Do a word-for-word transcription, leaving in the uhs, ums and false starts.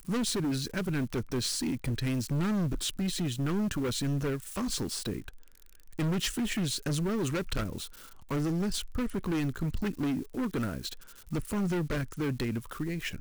Thus it is evident that this sea contains none but species known to us in their fossil state, in which fishes as well as reptiles are the less perfectly and completely organized the farther back their date of creation.